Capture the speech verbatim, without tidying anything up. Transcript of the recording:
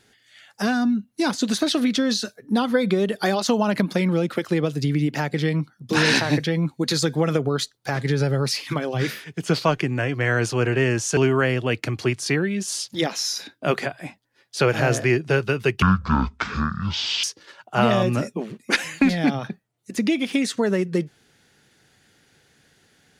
Um, yeah, so the special features, not very good. I also want to complain really quickly about the D V D packaging, Blu-ray packaging, which is like one of the worst packages I've ever seen in my life. It's a fucking nightmare is what it is. So Blu-ray like complete series? Yes. Okay. So it has uh, the, the, the, the Giga case. Um, yeah, it's, yeah. It's a Giga case where they, they